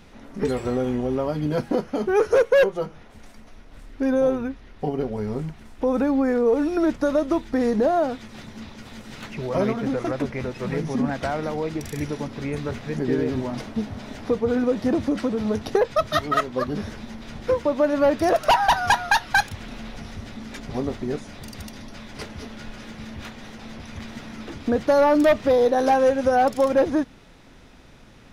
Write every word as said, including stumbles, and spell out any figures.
Mira, arreglaron igual la máquina. Otra. Mira. Pobre weón. Pobre weón, me está dando pena. Weón, me dice hace rato que lo troleé por una tabla, weón, y el Felipe construyendo al frente de él, weón. Fue por el vaquero, fue por el vaquero. Fue por el vaquero. ¿Cómo lo pillas? Me está dando pena, la verdad, pobre asesino.